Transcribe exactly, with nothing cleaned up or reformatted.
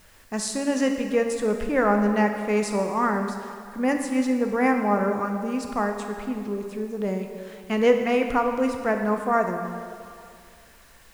As soon as it begins to appear on the neck, face, or arms, commence using the bran water on these parts repeatedly through the day, and it may probably spread no farther.